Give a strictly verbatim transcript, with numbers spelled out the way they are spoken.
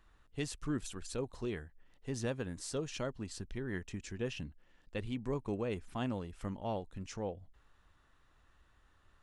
His proofs were so clear, his evidence so sharply superior to tradition, that he broke away finally from all control.